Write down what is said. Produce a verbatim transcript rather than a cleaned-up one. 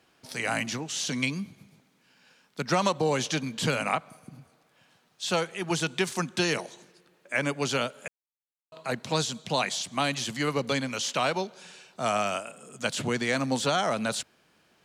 the angels singing. The drummer boys didn't turn up. So it was a different deal. And it was a, a pleasant place. Mangers, have you ever been in a stable? Uh, that's where the animals are, and that's